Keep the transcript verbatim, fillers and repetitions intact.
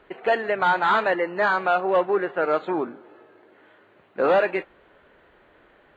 يتكلم عن عمل النعمة هو بولس الرسول، لدرجة